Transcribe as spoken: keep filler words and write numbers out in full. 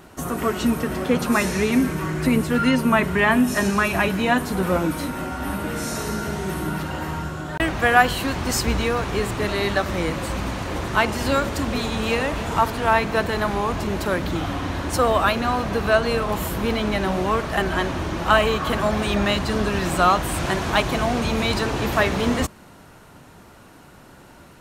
The opportunity to catch my dream, to introduce my brand and my idea to the world. Where I shoot this video is Galerie Lafayette. I deserve to be here after I got an award in Turkey. So I know the value of winning an award, and, and I can only imagine the results, and I can only imagine if I win this